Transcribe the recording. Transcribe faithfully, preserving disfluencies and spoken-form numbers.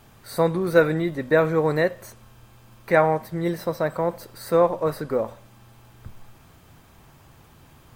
cent douze avenue des Bergeronnettes, quarante mille cent cinquante Soort-Hossegor